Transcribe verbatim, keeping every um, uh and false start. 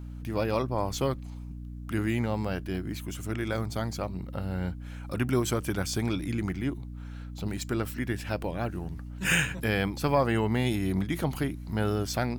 De var i Aalborg, og så blev vi enige om, at øh, vi skulle selvfølgelig lave en sang sammen. Øh, og det blev så til deres single Ild i mit liv, som I spiller flittigt her på radioen. øh, så var vi jo med i Melodi Grand Prix med sangen